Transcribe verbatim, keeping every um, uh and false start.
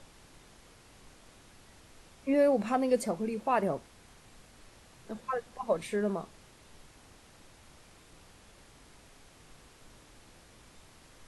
因为我怕那个巧克力化掉，那化了就不好吃了嘛。